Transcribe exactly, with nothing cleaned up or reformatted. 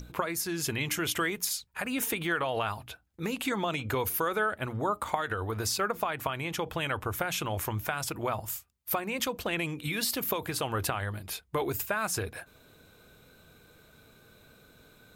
prices and interest rates? How do you figure it all out? Make your money go further and work harder with a certified financial planner professional from Facet Wealth. Financial planning used to focus on retirement, but with Facet,